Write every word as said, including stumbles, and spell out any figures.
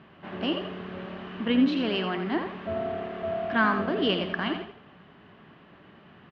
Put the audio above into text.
பிரிஞ்சி இலை ஒன்று, கிராம்பு, ஏலக்காய்,